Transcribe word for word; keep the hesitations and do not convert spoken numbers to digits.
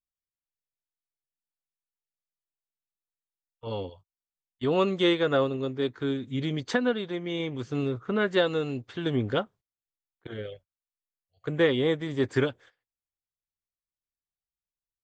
어. 용원게이가 나오는 건데 그 이름이 채널 이름이 무슨 흔하지 않은 필름인가? 그래요. 근데 얘네들이 이제 드라